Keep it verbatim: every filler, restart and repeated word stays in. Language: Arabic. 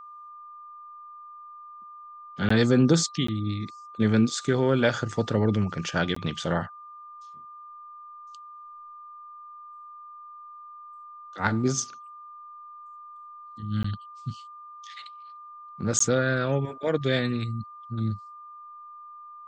انا ليفاندوسكي ليفاندوسكي هو اللي اخر فتره برضو ما كانش عاجبني بصراحه. عجز. مم. بس آه، هو برضو يعني. مم.